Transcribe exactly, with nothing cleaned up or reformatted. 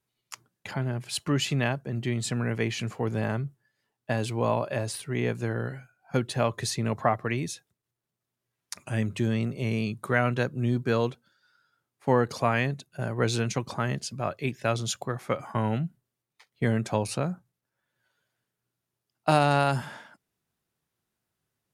kind of sprucing up and doing some renovation for them, as well as three of their hotel casino properties. I'm doing a ground-up new build for a client, a residential client. It's about eight thousand square foot home here in Tulsa. Uh,